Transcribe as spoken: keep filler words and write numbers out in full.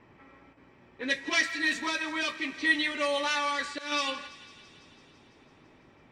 And the question is whether we'll continue to allow ourselves